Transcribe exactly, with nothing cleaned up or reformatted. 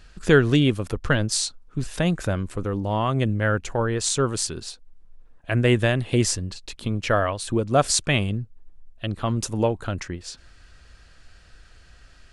took their leave of the prince, who thanked them for their long and meritorious services, and they then hastened to King Charles, who had left Spain and come to the Low Countries.